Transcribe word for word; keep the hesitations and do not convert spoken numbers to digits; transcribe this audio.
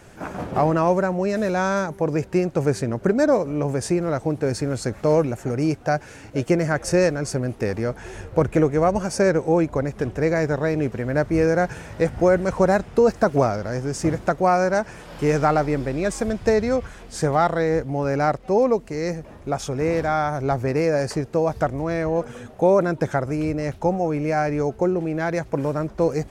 a una obra muy anhelada por distintos vecinos. Primero los vecinos, la Junta de Vecinos del sector, las floristas y quienes acceden al cementerio, porque lo que vamos a hacer hoy con esta entrega de terreno y primera piedra es poder mejorar toda esta cuadra, es decir, esta cuadra que da la bienvenida al cementerio, se va a remodelar todo lo que es las soleras, las veredas, es decir, todo va a estar nuevo, con antejardines, con mobiliario, con luminarias, por lo tanto,